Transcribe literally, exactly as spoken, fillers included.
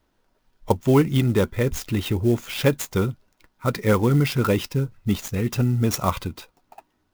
Obwohl ihn der päpstliche Hof schätzte, hat er römische Rechte nicht selten missachtet.